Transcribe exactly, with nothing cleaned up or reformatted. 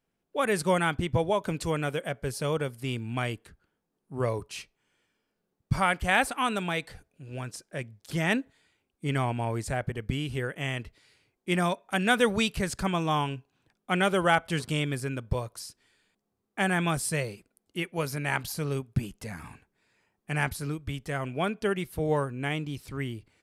What is going on, people? Welcome to another episode of the Mike Roach podcast. On the mic once again. You know, I'm always happy to be here. And, you know, another week has come along. Another Raptors game is in the books. And I must say, it was an absolute beatdown. An absolute beatdown. one thirty-four ninety-three